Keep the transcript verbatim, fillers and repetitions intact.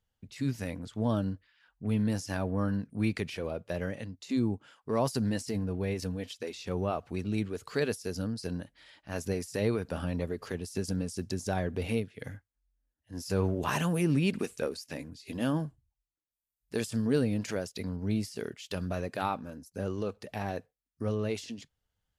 two things. One, we miss how we're, we could show up better. And two, we're also missing the ways in which they show up. We lead with criticisms, and as they say, with behind every criticism is a desired behavior. And so why don't we lead with those things, you know? There's some really interesting research done by the Gottmans that looked at relationship